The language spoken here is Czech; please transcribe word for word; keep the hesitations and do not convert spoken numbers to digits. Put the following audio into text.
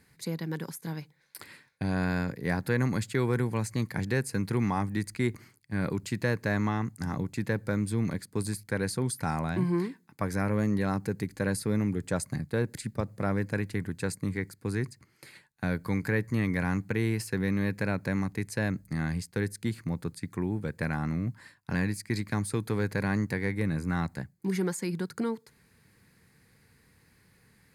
přijedeme do Ostravy? Já to jenom ještě uvedu, vlastně každé centrum má vždycky určité téma a určité pemzum expozic, které jsou stále mm-hmm. a pak zároveň děláte ty, které jsou jenom dočasné. To je případ právě tady těch dočasných expozic. Konkrétně Grand Prix se věnuje teda tématice historických motocyklů, veteránů, ale já vždycky říkám, jsou to veteráni tak, jak je neznáte. Můžeme se jich dotknout?